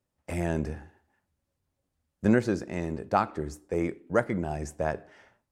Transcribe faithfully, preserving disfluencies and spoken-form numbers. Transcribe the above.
And the nurses and doctors, they recognized that